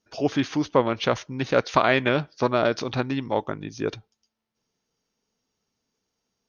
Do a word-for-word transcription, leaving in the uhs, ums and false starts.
Profifußballmannschaften nicht als Vereine, sondern als Unternehmen organisiert.